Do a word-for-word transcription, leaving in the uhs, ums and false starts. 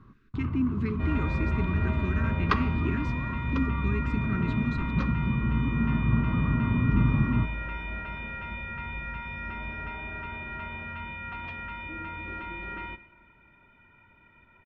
και την βελτίωση στην μεταφορά ενέργειας που ο εξυγχρονισμός αυτό